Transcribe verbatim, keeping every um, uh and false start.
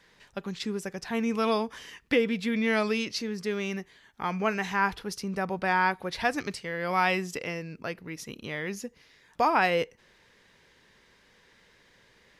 Like when she was like a tiny little baby junior elite, she was doing um, one and a half twisting double back, which hasn't materialized in like recent years. But